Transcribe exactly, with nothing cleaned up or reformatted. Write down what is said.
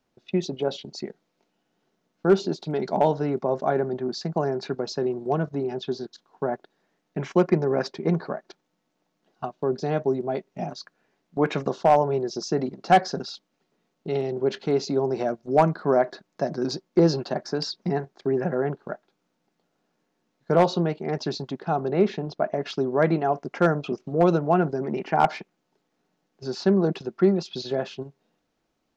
A few suggestions here. First is to make all of the above item into a single answer by setting one of the answers as correct and flipping the rest to incorrect. Uh, for example, you might ask, which of the following is a city in Texas? In which case you only have one correct that is, is in Texas and three that are incorrect. You could also make answers into combinations by actually writing out the terms with more than one of them in each option. This is similar to the previous suggestion,